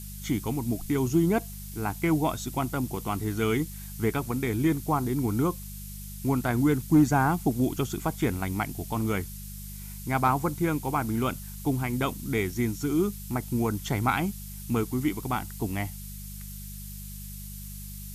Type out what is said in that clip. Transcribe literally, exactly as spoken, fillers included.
chỉ có một mục tiêu duy nhất là kêu gọi sự quan tâm của toàn thế giới về các vấn đề liên quan đến nguồn nước, nguồn tài nguyên quý giá phục vụ cho sự phát triển lành mạnh của con người. Nhà báo Vân Thiêng có bài bình luận cùng hành động để gìn giữ mạch nguồn chảy mãi. Mời quý vị và các bạn cùng nghe.